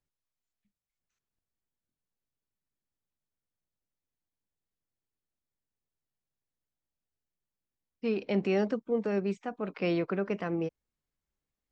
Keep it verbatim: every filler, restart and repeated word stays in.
Sí, entiendo tu punto de vista porque yo creo que también